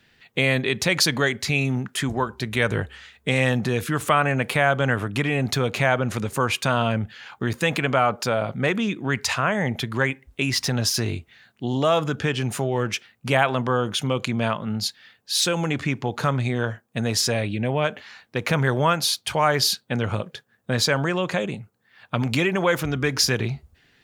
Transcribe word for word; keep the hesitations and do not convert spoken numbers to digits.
And it takes a great team to work together. And if you're finding a cabin or if you're getting into a cabin for the first time, or you're thinking about uh, maybe retiring to Great East Tennessee, love the Pigeon Forge, Gatlinburg, Smoky Mountains. So many people come here and they say, you know what? They come here once, twice, and they're hooked. And they say, I'm relocating. I'm getting away from the big city.